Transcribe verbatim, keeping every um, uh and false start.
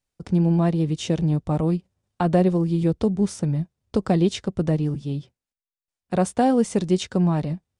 к нему Марья вечернюю порой, одаривал ее то бусами, то колечко подарил ей. Растаяло сердечко Маре,